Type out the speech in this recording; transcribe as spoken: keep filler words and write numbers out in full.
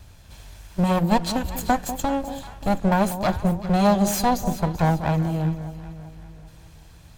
Mehr Wirtschaftswachstum geht meist auch mit mehr Ressourcenverbrauch einher.